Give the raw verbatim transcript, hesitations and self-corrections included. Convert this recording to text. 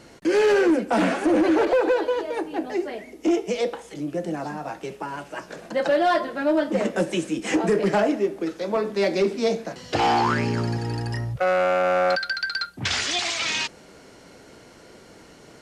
No sé. Epa, se límpiate la baba, ¿qué pasa? Después lo otro, después me volteo. Sí, sí, okay. Después, ay, después te voltea, que hay fiesta.